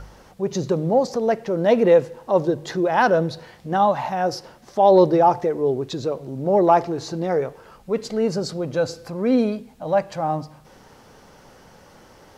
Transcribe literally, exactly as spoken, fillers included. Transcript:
which is the most electronegative of the two atoms, now has followed the octet rule, which is a more likely scenario, which leaves us with just three electrons